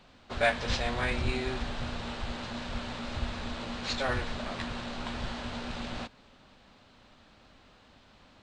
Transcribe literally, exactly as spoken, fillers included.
back the same way you started from.